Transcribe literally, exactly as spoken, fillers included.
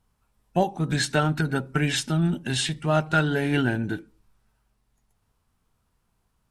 Poco distante da Preston è situata Leyland.